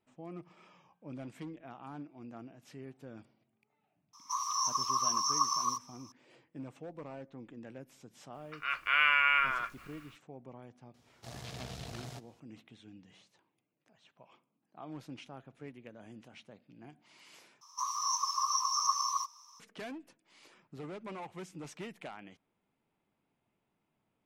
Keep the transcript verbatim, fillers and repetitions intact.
vorne. Und dann fing er an und dann erzählte, hatte so seine Predigt angefangen. In der Vorbereitung, in der letzten Zeit, als ich die Predigt vorbereitet habe, habe ich diese Woche nicht gesündigt. Da dachte ich, boah, da muss ein starker Prediger dahinter stecken. Ne? Kennt, so wird man auch wissen, das geht gar nicht.